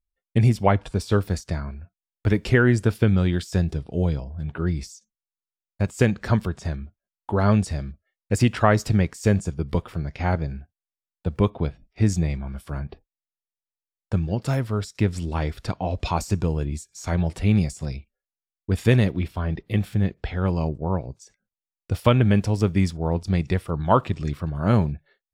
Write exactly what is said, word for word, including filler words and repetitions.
and he's wiped the surface down, but it carries the familiar scent of oil and grease. That scent comforts him, grounds him, as he tries to make sense of the book from the cabin, the book with his name on the front. The multiverse gives life to all possibilities simultaneously. Within it, we find infinite parallel worlds. The fundamentals of these worlds may differ markedly from our own,